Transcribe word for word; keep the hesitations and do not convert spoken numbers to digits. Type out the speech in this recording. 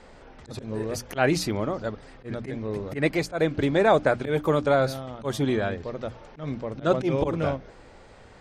No tengo duda. Es clarísimo, ¿no? No tengo duda. ¿Tiene que estar en primera o te atreves con otras no, posibilidades? No me importa. No me importa. No te importa. Uno,